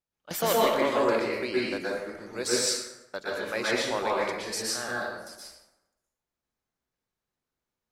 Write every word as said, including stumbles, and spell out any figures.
I thought we had already agreed that we could risk that information falling into his hands.